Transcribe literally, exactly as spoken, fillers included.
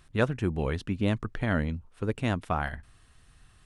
The other two boys began preparing for the campfire.